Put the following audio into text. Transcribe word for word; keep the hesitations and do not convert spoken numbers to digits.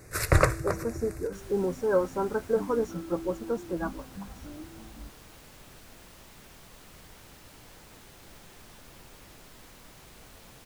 Estos sitios y museos son reflejo de sus propósitos pedagógicos.